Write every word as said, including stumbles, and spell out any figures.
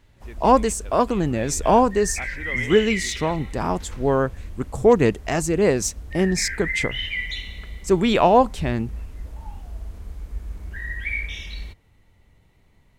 All this ugliness, all this really strong doubts were recorded as it is in Scripture. So we all can